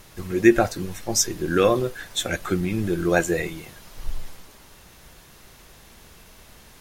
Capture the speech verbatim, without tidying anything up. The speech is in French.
dans le département français de l'Orne, sur la commune de Loiseille.